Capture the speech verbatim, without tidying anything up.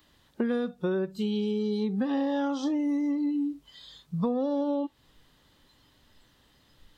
Le petit berger, bon